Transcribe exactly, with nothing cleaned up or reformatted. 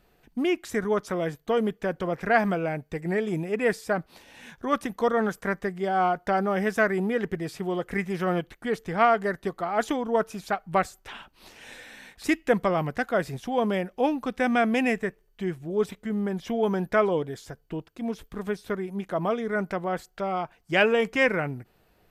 Miksi ruotsalaiset toimittajat ovat rähmällään Tegnellin edessä? Ruotsin koronastrategiaa taannoin Hesarin mielipidesivuilla kritisoinut Kyösti Hagert, joka asuu Ruotsissa, vastaa. Sitten palaamme takaisin Suomeen. Onko tämä menetetty vuosikymmen Suomen taloudessa? Tutkimusprofessori Mika Maliranta vastaa jälleen kerran.